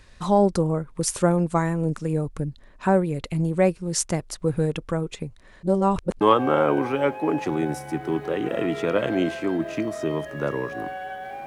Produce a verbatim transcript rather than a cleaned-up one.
The hall door was thrown violently open. Hurried and irregular steps were heard approaching. The loft... Но она уже окончила институт, а я вечерами еще учился в автодорожном.